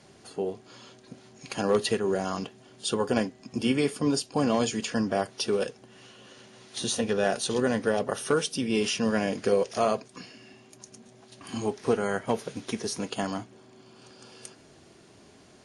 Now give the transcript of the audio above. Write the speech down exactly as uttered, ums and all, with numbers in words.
We'll kind of rotate around. So we're going to deviate from this point and always return back to it. So just think of that. So we're going to grab our first deviation, we're going to go up, and we'll put our, hopefully I can keep this in the camera.